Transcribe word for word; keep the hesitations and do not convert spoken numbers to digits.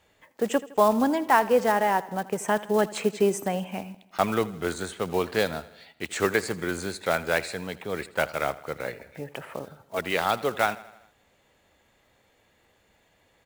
तो जो परमानेंट आगे जा रहा है आत्मा के साथ वो अच्छी चीज नहीं है। हम लोग बिजनेस में बोलते हैं ना, एक छोटे से बिजनेस ट्रांजैक्शन में क्यों रिश्ता खराब कर रहा है। ब्यूटीफुल। और यहाँ तो